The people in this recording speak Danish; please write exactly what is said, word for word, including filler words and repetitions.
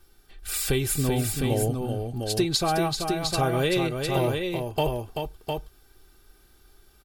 Faith No Faith More. No more. Sten Sejer, takker af, og op, op, op.